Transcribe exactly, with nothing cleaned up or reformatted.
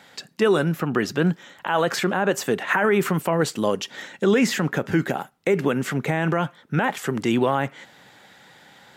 Dylan from Brisbane, Alex from Abbotsford, Harry from Forest Lodge, Elise from Kapuka, Edwin from Canberra, Matt from D Y,